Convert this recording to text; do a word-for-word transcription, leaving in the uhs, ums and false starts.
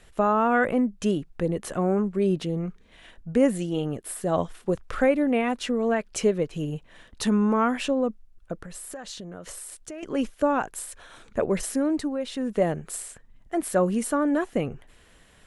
far and deep in its own region, busying itself with preternatural activity to marshal a, a procession of stately thoughts that were soon to issue thence, and so he saw nothing.